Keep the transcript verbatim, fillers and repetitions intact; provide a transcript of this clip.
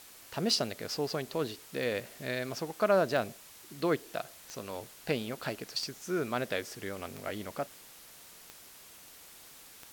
試したんだけど早々に閉じて、えーまあ、そこからじゃあどういったそのペインを解決しつつマネタイズするようなのがいいのか。